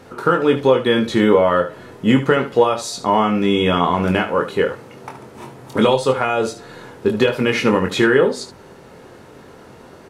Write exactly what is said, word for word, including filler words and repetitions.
We're currently plugged into our Uprint Plus on the uh, on the network here. It also has the definition of our materials.